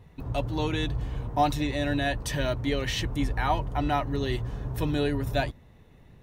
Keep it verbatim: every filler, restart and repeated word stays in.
uploaded onto the internet to be able to ship these out. I'm not really familiar with that.